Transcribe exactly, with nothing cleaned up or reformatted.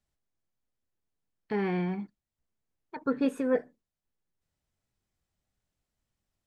É, é porque se, vo-